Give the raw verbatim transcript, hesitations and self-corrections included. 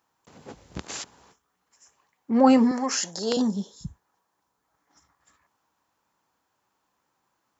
мой муж гений